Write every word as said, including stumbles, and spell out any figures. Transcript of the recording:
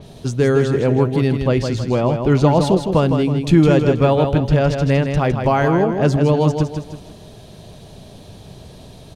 There's uh, working in place as well. There's also funding to uh, develop and test an antiviral as well as to